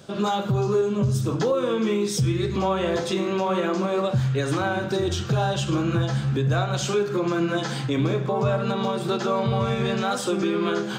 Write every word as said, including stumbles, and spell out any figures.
На хвилину з тобою мій світ, моя тінь, моя мила. Я знаю, ти чекаєш мене, біда не швидко мене. І ми повернемось додому, і війна собі мене.